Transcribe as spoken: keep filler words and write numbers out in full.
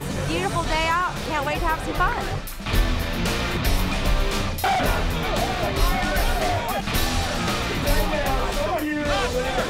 It's a beautiful day out. Can't wait to have some fun.